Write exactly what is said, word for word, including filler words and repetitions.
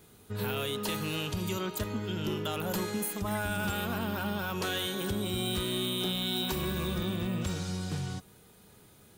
Hơi chừng vô chất đó là rút xóa mây